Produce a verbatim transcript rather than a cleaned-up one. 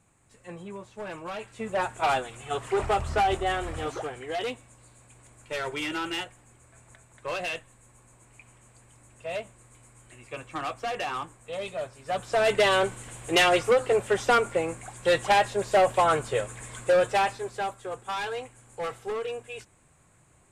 and he will swim right to that piling. He'll flip upside down and he'll swim. You ready? Okay, are we in on that? Go ahead. Okay. And he's going to turn upside down. There he goes. He's upside down, and now he's looking for something to attach himself onto. He'll attach himself to a piling or a floating piece.